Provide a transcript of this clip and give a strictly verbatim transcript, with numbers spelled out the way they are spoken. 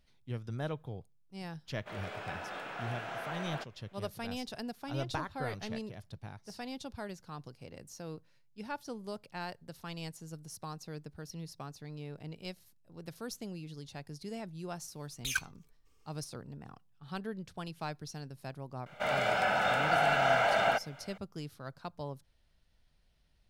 You have the medical yeah. check you have to pass. You have the financial check well, you have to pass. Well, the financial and the financial and the part, I mean, you have to pass. The financial part is complicated. So you have to look at the finances of the sponsor, the person who's sponsoring you. And if well, the first thing we usually check is, do they have U S source income of a certain amount? one hundred twenty-five percent of the federal government. What does that amount to? So typically for a couple of